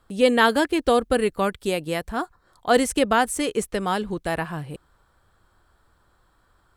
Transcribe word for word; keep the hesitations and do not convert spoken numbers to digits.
یہ ناگا کے طور پر ریکارڈ کیا گیا تھا اور اس کے بعد سے استعمال ہوتا رہا ہے۔